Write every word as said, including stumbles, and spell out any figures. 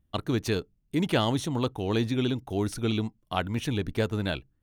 mark വെച്ച് എനിക്ക് ആവശ്യമുള്ള കോളേജുകളിലും കോഴ്സുകളിലും അഡ്മിഷൻ ലഭിക്കാത്തതിനാൽ